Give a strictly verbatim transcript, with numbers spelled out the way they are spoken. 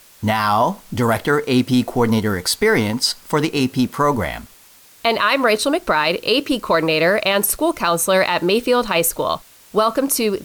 Now, Director, A P Coordinator Experience for the A P program. And I'm Rachel McBride, A P Coordinator and School Counselor at Mayfield High School. Welcome to